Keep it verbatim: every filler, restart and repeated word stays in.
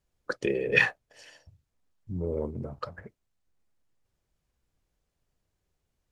くて、もうなんかね、